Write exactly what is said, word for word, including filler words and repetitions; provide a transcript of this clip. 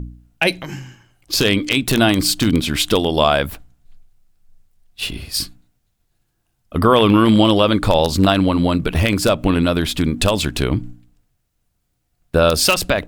I saying eight to nine students are still alive. Jeez. A girl in room one eleven calls nine one one but hangs up when another student tells her to. The suspect